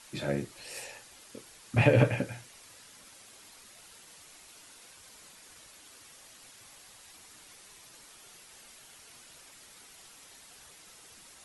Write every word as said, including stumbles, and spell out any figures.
is hij...